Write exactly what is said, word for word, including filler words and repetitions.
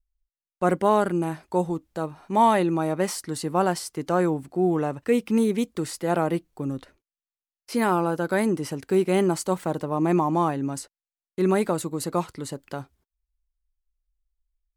Barbaarne, kohutav, maailma ja vestlusi valesti tajuv, kuulev, kõik nii vitusti ära rikkunud. Sina oled aga endiselt kõige ennast ohverdavam ema maailmas, ilma igasuguse kahtluseta.